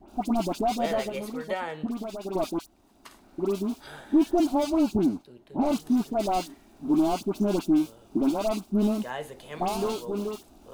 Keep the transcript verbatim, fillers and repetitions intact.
Well, I guess we're done. Guys, the camera's low.